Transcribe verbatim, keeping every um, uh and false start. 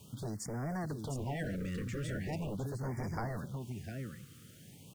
So it's nine out of ten hiring managers are having difficulty hiring. hiring.